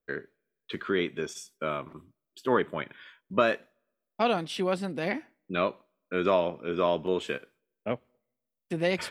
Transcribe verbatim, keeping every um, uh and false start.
to create this um, story point. But hold on, she wasn't there? Nope. It was all it was all bullshit. Oh. Did they